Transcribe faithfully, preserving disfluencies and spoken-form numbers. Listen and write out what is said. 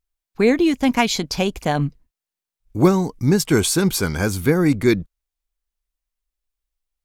Where do you think I should take them? Well, Mister Simpson has very good